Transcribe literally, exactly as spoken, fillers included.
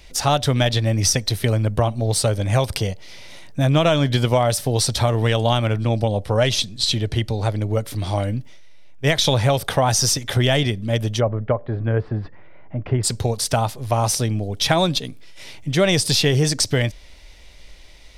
It's hard to imagine any sector feeling the brunt more so than healthcare. Now, not only did the virus force a total realignment of normal operations due to people having to work from home, the actual health crisis it created made the job of doctors, nurses, and key support staff vastly more challenging. And joining us to share his experience